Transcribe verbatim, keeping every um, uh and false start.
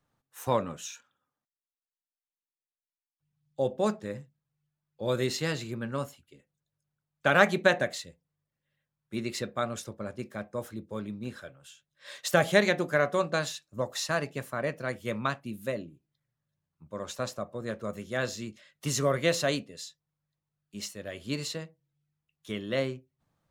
Φόνος. Οπότε ο Οδυσσέας γυμνώθηκε. Ταράκι πέταξε. Πήδηξε πάνω στο πλατή κατόφλι πολυμήχανος, στα χέρια του κρατώντας δοξάρι και φαρέτρα γεμάτη βέλη. Μπροστά στα πόδια του αδειάζει τις γοργές αΐτες. Ύστερα γύρισε και λέει